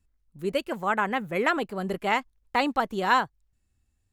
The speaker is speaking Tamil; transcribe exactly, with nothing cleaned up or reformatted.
விதைக்க வாடான்னா வெள்ளாமைக்கு வந்துருக்க, டைம் பாத்தியா?